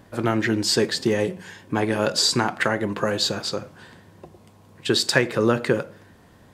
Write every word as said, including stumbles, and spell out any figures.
seven hundred sixty-eight megahertz Snapdragon processor. Just take a look at